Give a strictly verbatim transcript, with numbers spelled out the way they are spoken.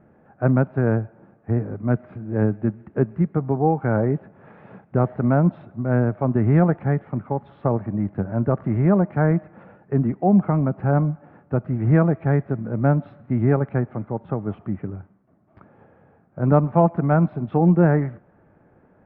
En met, uh, met uh, de, de diepe bewogenheid dat de mens uh, van de heerlijkheid van God zal genieten. En dat die heerlijkheid in die omgang met hem, dat die heerlijkheid, de mens die heerlijkheid van God zou weerspiegelen. En dan valt de mens in zonde, hij